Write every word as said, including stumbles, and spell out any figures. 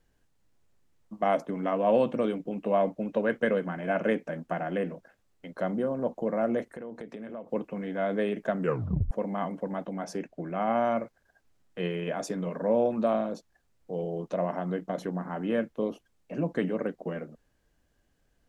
vas de un lado a otro, de un punto A a un punto B, pero de manera recta, en paralelo. En cambio, en los corrales creo que tienes la oportunidad de ir cambiando forma, un formato más circular, eh, haciendo rondas o trabajando en espacios más abiertos. Es lo que yo recuerdo.